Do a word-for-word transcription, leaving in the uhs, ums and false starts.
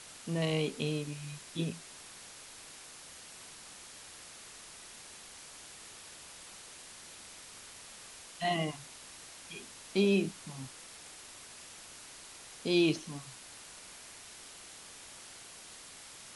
né? E, e é, isso, isso.